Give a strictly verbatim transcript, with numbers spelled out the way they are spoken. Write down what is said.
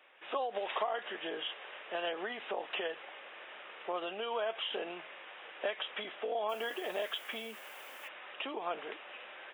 refillable cartridges and a refill kit for the new Epson X P four hundred and X P two hundred.